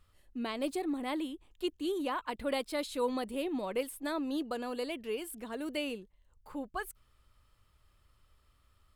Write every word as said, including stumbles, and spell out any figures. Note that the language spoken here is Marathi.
मॅनेजर म्हणाली की ती या आठवड्याच्या शोमध्ये मॉडेल्सना मी बनवलेले ड्रेस घालू देईल. खूपच